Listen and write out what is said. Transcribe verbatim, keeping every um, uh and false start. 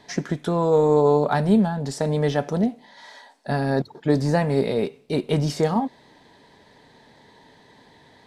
Je suis plutôt anime, hein, dessin animé japonais. Euh, donc le design est, est- est- est différent.